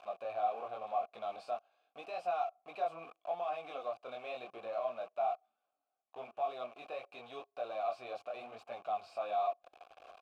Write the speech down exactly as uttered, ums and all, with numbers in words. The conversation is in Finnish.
tehdään urheilumarkkinoinnissa. Miten sä, mikä sun oma henkilökohtainen mielipide on, että kun paljon itsekin juttelee asiasta ihmisten kanssa ja